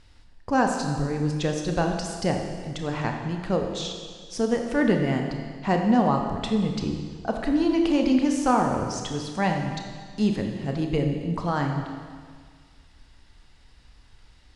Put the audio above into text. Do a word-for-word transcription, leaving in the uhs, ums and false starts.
Glastonbury was just about to step into a hackney coach, so that Ferdinand had no opportunity of communicating his sorrows to his friend, even had he been inclined.